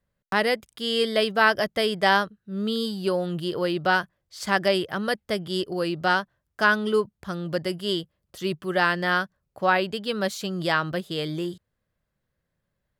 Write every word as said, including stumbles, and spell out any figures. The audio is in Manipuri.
ꯚꯥꯔꯠꯀꯤ ꯂꯩꯕꯥꯛ ꯑꯇꯩꯗ ꯃꯤ ꯌꯣꯡꯒꯤ ꯑꯣꯏꯕ ꯁꯥꯒꯩ ꯑꯃꯇꯒꯤ ꯑꯣꯏꯕ ꯀꯥꯡꯂꯨꯞ ꯐꯪꯕꯗꯒꯤ ꯇ꯭ꯔꯤꯄꯨꯔꯥꯅ ꯈ꯭ꯋꯥꯏꯗꯒꯤ ꯃꯁꯤꯡ ꯌꯥꯝꯕ ꯍꯦꯜꯂꯤ꯫